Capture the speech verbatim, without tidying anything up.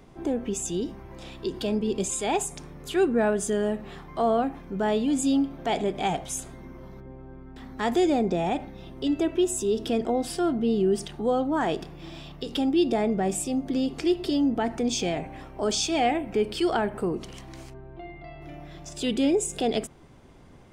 their P C, it can be accessed through browser or by using Padlet apps. Other than that, InterP C can also be used worldwide. It can be done by simply clicking button share or share the Q R code. Students can